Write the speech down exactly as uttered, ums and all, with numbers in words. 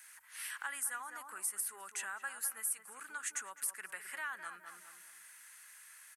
Ali za one koji se suočavaju s nesigurnošću opskrbe hranom,